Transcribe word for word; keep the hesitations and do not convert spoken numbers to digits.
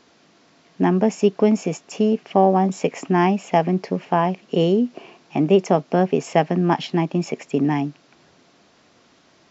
Number Sequence is T four one six nine seven two five A and date of birth is seven March nineteen sixty nine.